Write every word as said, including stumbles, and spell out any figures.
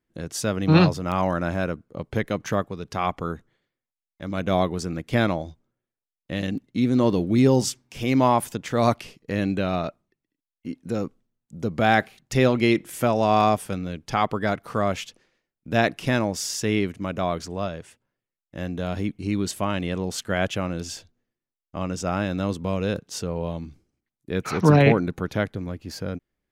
at seventy mm. miles an hour, and I had a, a pickup truck with a topper, and my dog was in the kennel. And even though the wheels came off the truck and uh, the the back tailgate fell off and the topper got crushed, that kennel saved my dog's life. And uh, he he was fine. He had a little scratch on his on his eye, and that was about it. So um, it's it's right. important to protect him, like you said.